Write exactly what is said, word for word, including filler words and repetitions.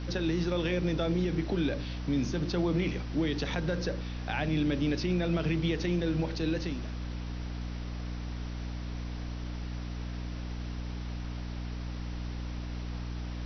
الهجرة الغير نظامية بكل من سبتة وبنيلة، ويتحدث عن المدينتين المغربيتين المحتلتين.